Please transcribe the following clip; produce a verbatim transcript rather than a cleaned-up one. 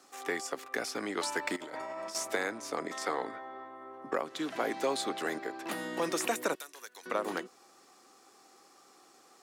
Taste of Casamigos Tequila stands on its own. Brought to you by those who drink it. Cuando estás tratando de comprar una